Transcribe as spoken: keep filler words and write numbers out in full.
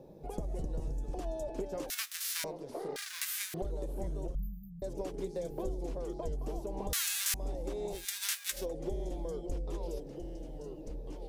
Bitch, I'm fucking so. Run up on the that's gon' get that boom hurt. So my, my head, so boomer.